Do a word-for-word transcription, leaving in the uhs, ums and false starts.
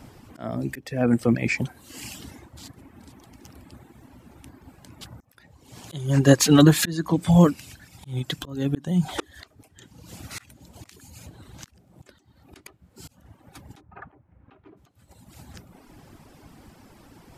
Uh, good to have information. And that's another physical port. You need to plug everything.